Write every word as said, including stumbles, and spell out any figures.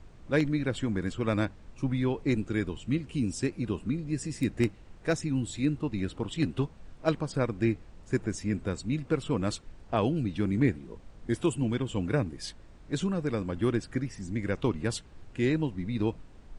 La inmigración venezolana subió entre dos mil quince y dos mil diecisiete casi un ciento diez por ciento, al pasar de setecientas mil personas a un millón y medio. Estos números son grandes. Es una de las mayores crisis migratorias que hemos vivido